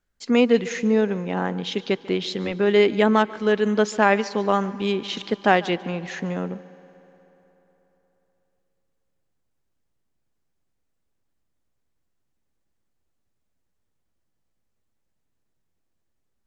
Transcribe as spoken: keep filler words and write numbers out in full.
Değiştirmeyi de düşünüyorum yani şirket değiştirmeyi. Böyle yanaklarında servis olan bir şirket tercih etmeyi düşünüyorum.